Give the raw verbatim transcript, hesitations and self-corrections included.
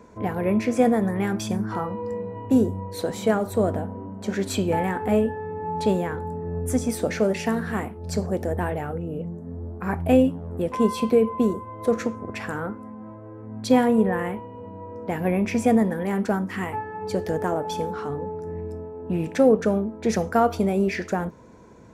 两个人之间的能量平衡， B 所需要做的就是去原谅 A， 这样自己所受的伤害就会得到疗愈，而 A 也可以去对 B 做出补偿。这样一来，两个人之间的能量状态就得到了平衡。宇宙中这种高频的意识状态